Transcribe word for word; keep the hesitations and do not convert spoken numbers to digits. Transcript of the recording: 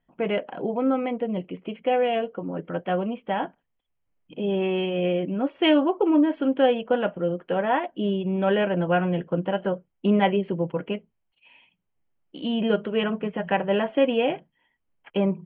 pero hubo un momento en el que Steve Carell, como el protagonista, eh, no sé, hubo como un asunto ahí con la productora y no le renovaron el contrato y nadie supo por qué. Y lo tuvieron que sacar de la serie. En,